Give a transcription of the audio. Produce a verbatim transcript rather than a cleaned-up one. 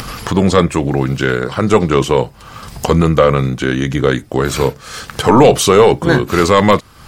부동산 쪽으로 이제 한정져서 걷는다는 이제 얘기가 있고 해서 별로 없어요. 그, 네. 그래서 아마